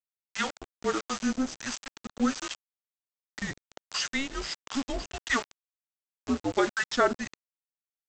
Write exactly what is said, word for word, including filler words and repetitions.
eu agora fazendo esse tipo de coisas que os filhos reduzem o tempo. Não vai deixar de